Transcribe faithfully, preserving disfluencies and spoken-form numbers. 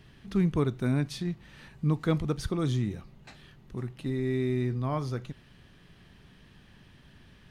muito importante no campo da psicologia, porque nós aqui